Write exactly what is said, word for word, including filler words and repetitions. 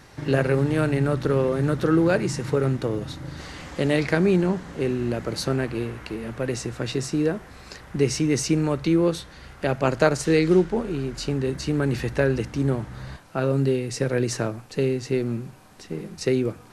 La reunión en otro, en otro lugar y se fueron todos. En el camino, el, la persona que, que aparece fallecida decide sin motivos apartarse del grupo y sin, de, sin manifestar el destino a donde se realizaba, se, se, se, se iba.